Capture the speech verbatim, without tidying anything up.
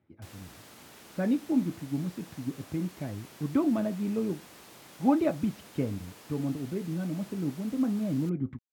Sani kuom jotugo mosetugo e piny kae odong' mana gi loyo gonde abich kende to mondo obed ng'ano moseloyo gonde mang'eny moloyo jotugo